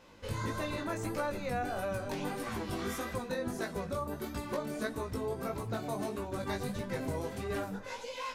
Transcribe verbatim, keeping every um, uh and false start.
E tem mais se clarear. O sanfoneiro se acordou, se acordou pra botar forró no ar que a gente quer forrofiar.